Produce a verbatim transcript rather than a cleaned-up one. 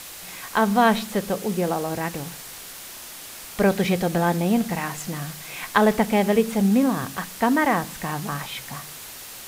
A Vášce to udělalo radost, protože to byla nejen krásná, ale také velice milá a kamarádská váška.